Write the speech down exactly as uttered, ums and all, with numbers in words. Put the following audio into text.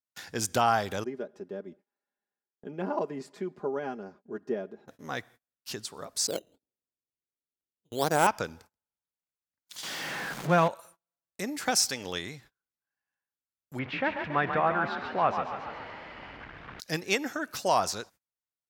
has died. I leave that to Debbie. And now these two piranha were dead. My kids were upset. What happened? Well, interestingly, we checked my daughter's closet. And in her closet